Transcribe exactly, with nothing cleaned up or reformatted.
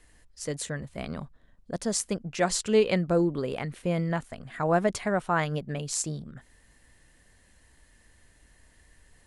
said Sir Nathaniel. "Let us think justly and boldly, and fear nothing, however terrifying it may seem."